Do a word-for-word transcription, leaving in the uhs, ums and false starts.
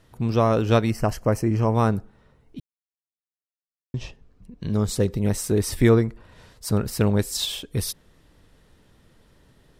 como já, já disse, acho que vai sair Giovane. Não sei, tenho esse, esse feeling. Serão esses, esses